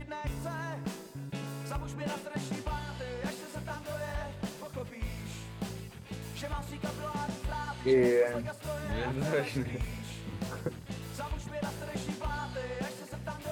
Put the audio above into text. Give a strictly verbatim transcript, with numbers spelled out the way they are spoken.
nechce, zabuď mi na srdeční pláty, až se tam doje, pochopíš, že mám si kapilář ztrátíš, je, je zabuď mi na srdeční pláty, až se tam doje.